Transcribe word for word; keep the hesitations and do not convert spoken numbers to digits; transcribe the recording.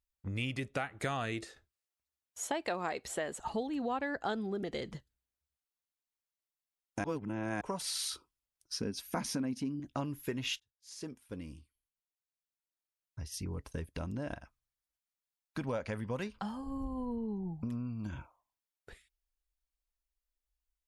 Needed that guide. Psychohype says Holy Water Unlimited. Uh, Cross says fascinating, unfinished symphony. I see what they've done there. Good work, everybody. Oh. No.